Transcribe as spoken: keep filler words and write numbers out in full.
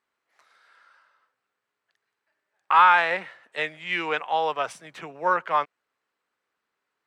I and you and all of us need to work on